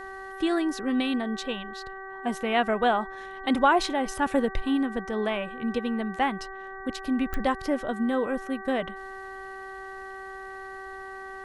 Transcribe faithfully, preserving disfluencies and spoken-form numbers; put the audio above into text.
Feelings remain unchanged, as they ever will, and why should I suffer the pain of a delay in giving them vent, which can be productive of no earthly good?